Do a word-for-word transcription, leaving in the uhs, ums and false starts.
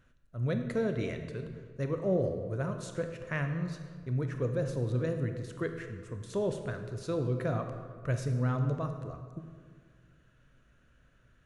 And when Curdie entered, they were all, with outstretched hands, in which were vessels of every description, from saucepan to silver cup, pressing round the butler.